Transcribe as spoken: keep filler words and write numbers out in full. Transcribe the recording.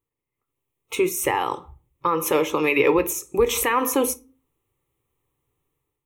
to sell on social media, which, which sounds so